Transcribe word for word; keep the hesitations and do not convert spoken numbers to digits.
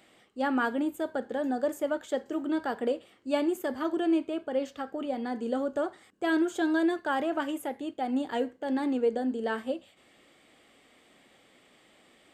या मागणीचं पत्र नगरसेवक शत्रुघ्न काकडे यांनी सभागृह नेते परेश ठाकूर यांना दिलं होतं। त्या अनुषंगाने कार्यवाहीसाठी त्यांनी आयुक्तांना निवेदन दिलं आहे।